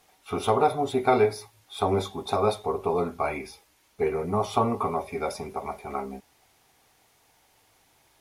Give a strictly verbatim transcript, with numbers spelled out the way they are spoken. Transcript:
Sus obras musicales son escuchadas por todo el país, pero no son conocidas internacionalmente.